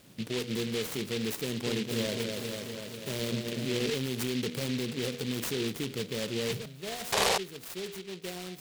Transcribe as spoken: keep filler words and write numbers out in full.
important in this from the standpoint that um, you're energy independent. You have to make sure you keep it that way. Vast numbers of surgical gowns